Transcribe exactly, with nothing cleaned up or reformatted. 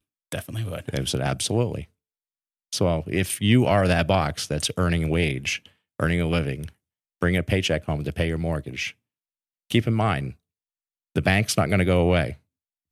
Definitely would. I said, absolutely. So if you are that box that's earning a wage, earning a living, bringing a paycheck home to pay your mortgage, keep in mind, the bank's not going to go away.